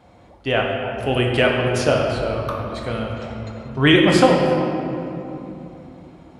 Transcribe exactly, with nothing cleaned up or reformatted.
yeah, fully get what it says, so I'm just going to read it myself.